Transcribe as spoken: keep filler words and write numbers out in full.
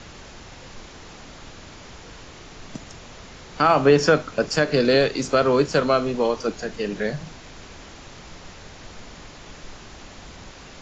हाँ बेशक अच्छा खेले, इस बार रोहित शर्मा भी बहुत अच्छा खेल रहे हैं।